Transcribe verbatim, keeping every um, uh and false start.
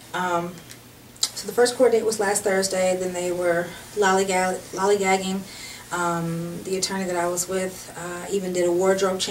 Um, so the first court date was last Thursday. Then they were lollygag lollygagging. Um, the attorney that I was with uh, even did a wardrobe change.